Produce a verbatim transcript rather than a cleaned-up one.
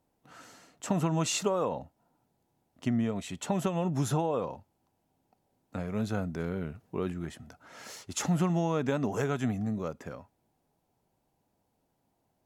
청설모 싫어요. 김미영 씨, 청설모는 무서워요. 네, 이런 사연들 보내주고 계십니다. 이 청설모에 대한 오해가 좀 있는 것 같아요.